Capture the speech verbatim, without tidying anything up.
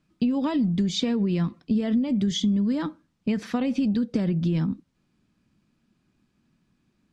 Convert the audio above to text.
Yuɣal-d ucawi, yerna-d ucenwi, iḍfer-it-id utergi.